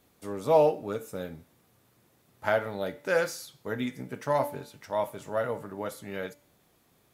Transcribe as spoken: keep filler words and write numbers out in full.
As a result, with a pattern like this, where do you think the trough is? The trough is right over the western United States.